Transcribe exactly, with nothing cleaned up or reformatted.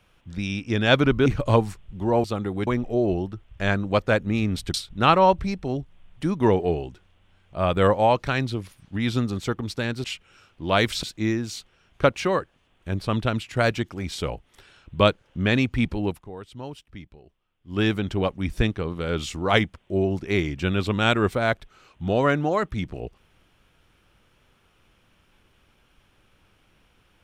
the inevitability of growth under growing old and what that means to not all people do grow old. Uh, there are all kinds of reasons and circumstances. Life is cut short, and sometimes tragically so. But many people, of course, most people, live into what we think of as ripe old age. And as a matter of fact, more and more people